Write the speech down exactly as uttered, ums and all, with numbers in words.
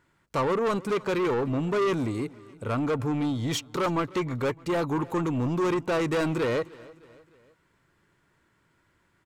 ತವರು ಅಂತಲೇ ಕರೆಯೋ ಮುಂಬೈಯಲ್ಲಿ ರಂಗಭೂಮಿ ಇಷ್ಟರ ಮಟ್ಟಿಗೆ ಗಟ್ಟಿಯಾಗಿ ಉಡ್ಕೊಂಡು ಮುಂದುವರಿತಾ ಇದೆ ಅಂದ್ರೆ